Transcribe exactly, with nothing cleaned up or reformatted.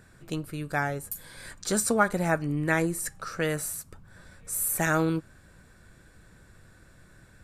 thing for you guys, just so I could have nice, crisp sound.